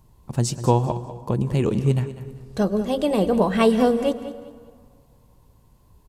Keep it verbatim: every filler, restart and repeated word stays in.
Francisco họ có những thay đổi như thế nào? Trời, con thấy cái này có bộ hay hơn cái